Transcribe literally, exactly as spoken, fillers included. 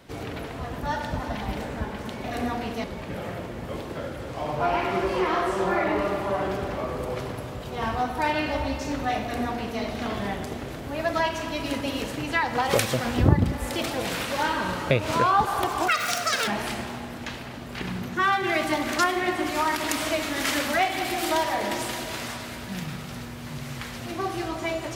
Yeah, well, Friday will be too late, then they'll be dead children. We would like to give you these. These are letters from your constituents. Wow. Hey. All support. Hundreds and hundreds of your constituents have written you letters. We hope you will take the time.